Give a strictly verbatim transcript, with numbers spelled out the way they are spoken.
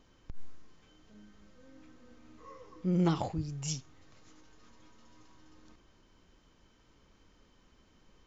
нахуй иди